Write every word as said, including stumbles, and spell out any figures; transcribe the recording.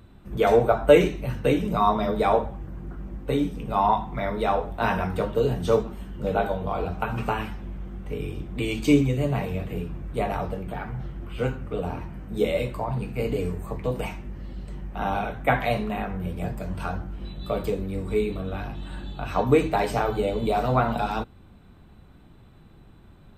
Dậu gặp Tý, Tý Ngọ Mẹo Dậu, Tý Ngọ Mẹo Dậu à, nằm trong tứ hành xung, người ta còn gọi là tam tai. Thì địa chi như thế này thì gia đạo tình cảm rất là dễ có những cái điều không tốt đẹp. À, các em nam thì nhớ cẩn thận, coi chừng nhiều khi mà là không biết tại sao về ông vợ nó quăng ở